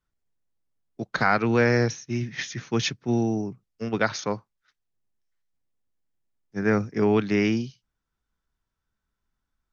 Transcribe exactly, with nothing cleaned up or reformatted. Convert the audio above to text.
O caro é se, se for, tipo, um lugar só, entendeu? Eu olhei.